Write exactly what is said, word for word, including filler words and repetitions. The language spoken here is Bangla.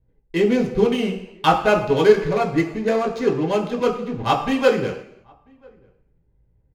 এম এস ধোনি আর তার দলের খেলা দেখতে যাওয়ার চেয়ে রোমাঞ্চকর কিছু ভাবতেই পারি না।